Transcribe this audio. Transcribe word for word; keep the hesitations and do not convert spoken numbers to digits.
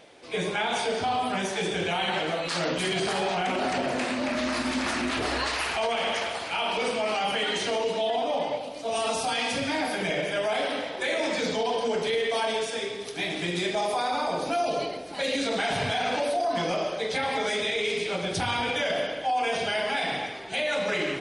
His mass circumference is the diameter of the biggest hole on Earth. All right, now this is one of my favorite shows going on. It's a lot of science and math in there, is that right? They don't just go up to a dead body and say, man, you've been dead about five hours. No, they use a mathematical formula to calculate the age of the time of death. All that's mathematics. Hair braiding.